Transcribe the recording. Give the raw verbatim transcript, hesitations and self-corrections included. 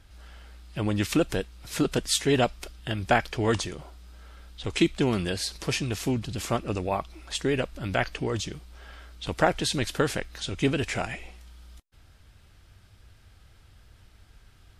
And when you flip it, flip it straight up and back towards you. So keep doing this, pushing the food to the front of the wok, straight up and back towards you. So practice makes perfect, so give it a try.